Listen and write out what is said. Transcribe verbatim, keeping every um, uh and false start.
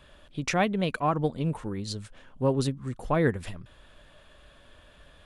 He tried to make audible inquiries of what was required of him.